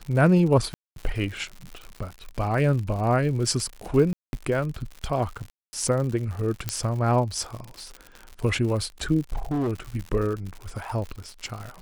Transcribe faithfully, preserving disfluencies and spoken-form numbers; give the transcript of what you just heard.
Nanny was patient, but by and by Missus Quinn began to talk about sending her to some almshouse, for she was too poor to be burdened with a helpless child.